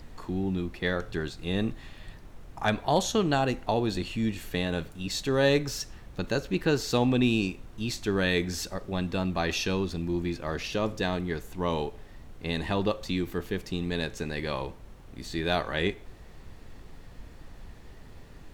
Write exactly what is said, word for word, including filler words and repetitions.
cool new characters in. I'm also not a, always a huge fan of Easter eggs, but that's because so many Easter eggs, are, when done by shows and movies, are shoved down your throat and held up to you for fifteen minutes, and they go, "You see that, right?"